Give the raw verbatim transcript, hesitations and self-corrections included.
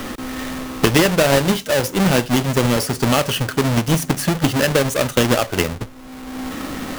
Wir werden daher nicht aus inhaltlichen, sondern aus systematischen Gründen die diesbezüglichen Änderungsanträge ablehnen.